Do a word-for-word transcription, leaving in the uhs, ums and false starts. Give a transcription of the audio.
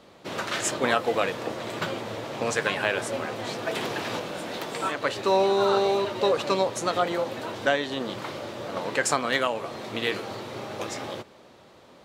そこに憧れてこの世界に入らせてもらいました。やっぱ人と人のつながりを大事に、あのお客さんの笑顔が見れる